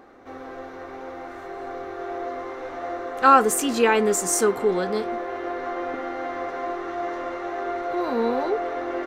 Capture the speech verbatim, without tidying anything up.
Oh, the C G I in this is so cool, isn't it?